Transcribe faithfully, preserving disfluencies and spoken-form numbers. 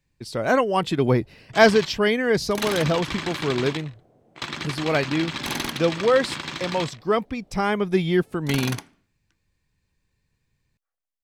start. I don't want you to wait. As a trainer, as someone that helps people for a living, this is what I do. The worst and most grumpy time of the year for me